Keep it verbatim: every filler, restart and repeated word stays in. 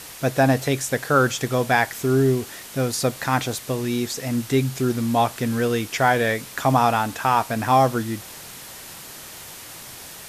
but then it takes the courage to go back through those subconscious beliefs and dig through the muck and really try to come out on top. And however you